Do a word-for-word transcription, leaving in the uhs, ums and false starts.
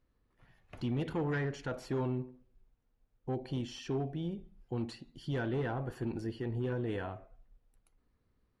Die Metrorail-Stationen Okeechobee und Hialeah befinden sich in Hialeah.